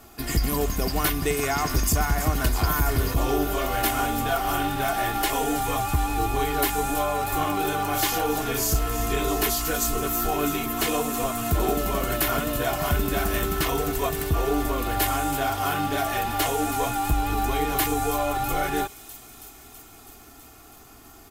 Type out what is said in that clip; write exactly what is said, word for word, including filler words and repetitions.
You hope that one day I'll retire on an island. Over and under, under and over. The weight of the world crumbling my shoulders. Dealing with stress with a four-leaf clover. Over and under, under and over. Over and under, under and over. The weight of the world burdened.